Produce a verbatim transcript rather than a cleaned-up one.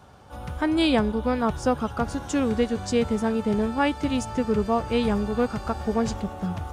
한일 양국은 앞서 각각 수출 우대 조치의 대상이 되는 화이트리스트 그룹의 양국을 각각 복원시켰다.